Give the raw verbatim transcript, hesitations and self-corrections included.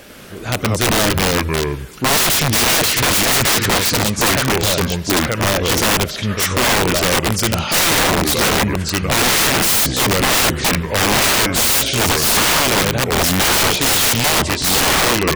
happens in a reaction to someone's temper is out of control. It happens in a house. It happens in a house. It happens in a house. It happens in a house.